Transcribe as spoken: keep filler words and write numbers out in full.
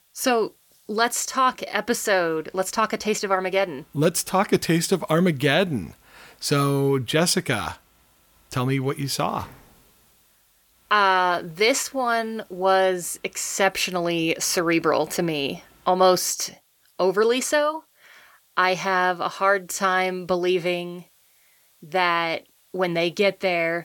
So let's talk episode. Let's talk A Taste of Armageddon. Let's talk A Taste of Armageddon. So, Jessica, tell me what you saw. Uh, this one was exceptionally cerebral to me, almost overly so. I have a hard time believing that when they get there,